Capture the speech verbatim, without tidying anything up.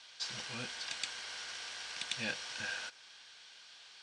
It's not worked. Yeah.